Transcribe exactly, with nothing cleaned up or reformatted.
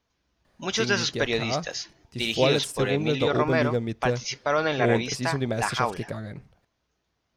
Muchos de sus periodistas, dirigidos por Emilio Romero, participaron en la revista La Jaula.